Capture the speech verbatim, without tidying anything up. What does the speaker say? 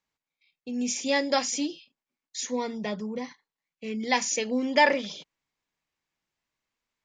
iniciando así su andadura en la Segunda Región.